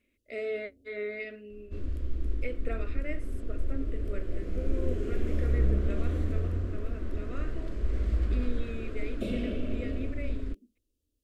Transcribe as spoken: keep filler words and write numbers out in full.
Eh, eh, eh, trabajar es bastante fuerte. Tú prácticamente trabajas, trabajas, trabajas, trabajas y de ahí tienes un día libre y